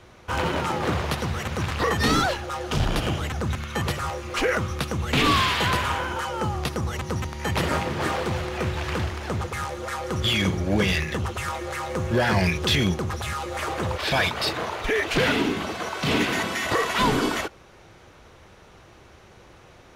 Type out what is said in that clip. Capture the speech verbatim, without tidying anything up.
You win. Round two. Fight.